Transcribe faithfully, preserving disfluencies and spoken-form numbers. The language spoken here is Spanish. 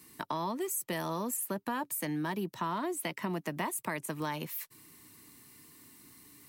All the spills, slip-ups, and muddy paws that come with the best parts of life.